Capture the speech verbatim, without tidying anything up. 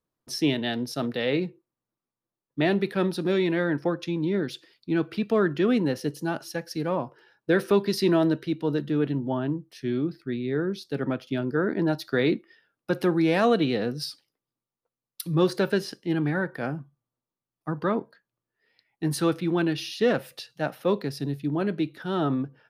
C N N someday. Man becomes a millionaire in fourteen years. You know, people are doing this. It's not sexy at all. They're focusing on the people that do it in one, two, three years that are much younger, and that's great. But the reality is, most of us in America are broke. And so if you want to shift that focus, and if you want to become